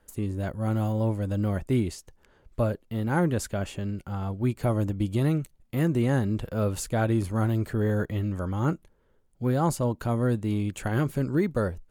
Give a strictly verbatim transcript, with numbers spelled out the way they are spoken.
that run all over the Northeast. But in our discussion, uh, we cover the beginning and the end of Scotty's running career in Vermont. We also cover the triumphant rebirth